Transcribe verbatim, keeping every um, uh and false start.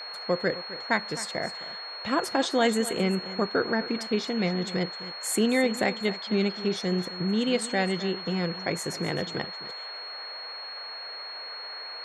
Corporate Practice Chair. Pat specializes in corporate reputation management, senior executive communications, media strategy, and crisis management.